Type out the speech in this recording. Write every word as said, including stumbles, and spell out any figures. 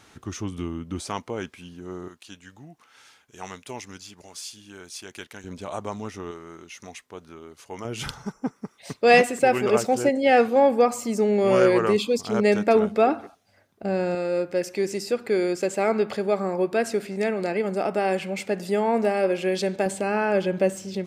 quelque chose de, de sympa et puis euh, qui ait du goût. Et en même temps, je me dis, bon, si, euh, s'il y a quelqu'un qui va me dire, ah bah moi, je je mange pas de fromage Ouais, c'est ça, pour il une faudrait se raclette. renseigner avant, voir s'ils ont Ouais, euh, voilà. des choses qu'ils Ouais, n'aiment pas peut-être, ou ouais. pas. Euh, parce que c'est sûr que ça sert à rien de prévoir un repas si au final on arrive en disant ah bah je mange pas de viande, ah bah, je- j'aime pas ça, j'aime pas ci, j'aime